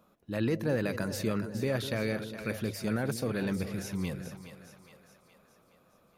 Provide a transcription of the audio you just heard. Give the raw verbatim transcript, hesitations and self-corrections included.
La letra de la canción ve a Jagger reflexionar sobre el envejecimiento.